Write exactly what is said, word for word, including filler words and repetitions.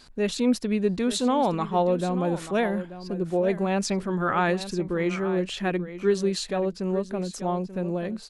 There seems to be the deuce and all in the hollow down by the flare, said the boy, glancing from her eyes to the brazier, which had a grisly skeleton look on its long, thin legs.